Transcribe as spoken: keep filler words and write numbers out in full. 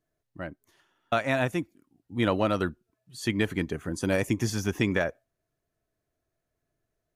Right. Uh, and I think, you know, one other significant difference, and I think this is the thing that